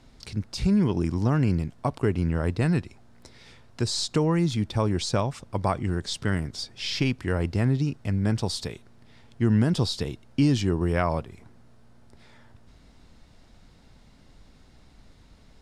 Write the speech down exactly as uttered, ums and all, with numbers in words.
continually learning and upgrading your identity. The stories you tell yourself about your experience shape your identity and mental state. Your mental state is your reality.